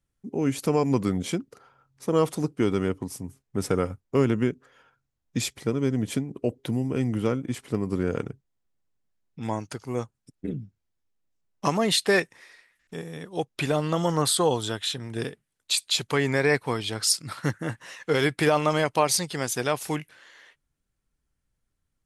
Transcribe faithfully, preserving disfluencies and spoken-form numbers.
O işi tamamladığın için sana haftalık bir ödeme yapılsın mesela. Öyle bir iş planı benim için optimum en güzel iş planıdır yani. Mantıklı. Ama işte e, o planlama nasıl olacak şimdi? Çı- çıpayı nereye koyacaksın? Öyle bir planlama yaparsın ki mesela full